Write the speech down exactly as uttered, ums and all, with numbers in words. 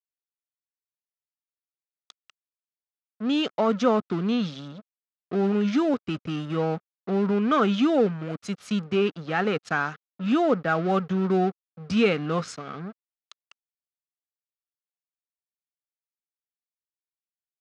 Ní ọjọ́ tòní yìí, oòrùn yóò tètè yọ, oòrùn náà yóò mú títí dé ìyálẹ̀ta, yóò dáwọ́ dúró díẹ̀ lọ́sàn-án.